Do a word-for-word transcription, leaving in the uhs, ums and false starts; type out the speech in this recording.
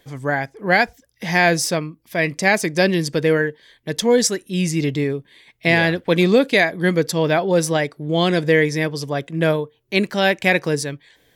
of Wrath. Wrath has some fantastic dungeons, but they were notoriously easy to do. And yeah. when you look at Grim Batol, that was like one of their examples of like, no, in Cataclysm,